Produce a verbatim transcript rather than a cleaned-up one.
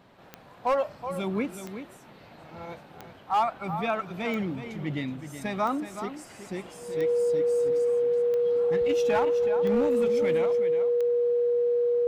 All, All the widths uh, are a very, very low to begin. Seven, six, six, six, six, six. And each turn, you move the shredder